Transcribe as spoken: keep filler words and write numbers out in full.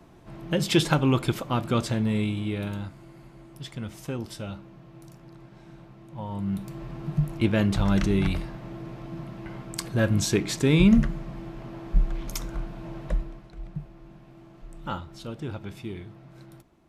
Let's just have a look if I've got any, uh, just going to filter on event I D eleven sixteen. Ah, so I do have a few.